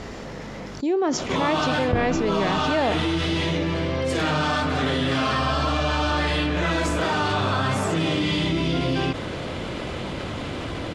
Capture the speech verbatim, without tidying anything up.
You must try chicken rice when you are here.